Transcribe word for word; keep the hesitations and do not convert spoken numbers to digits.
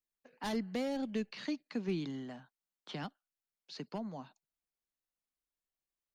Albert de Criqueville. Tiens, c'est pour moi.